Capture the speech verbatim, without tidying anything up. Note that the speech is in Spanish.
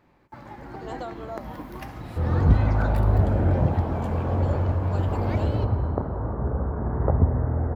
Hasta otro lado.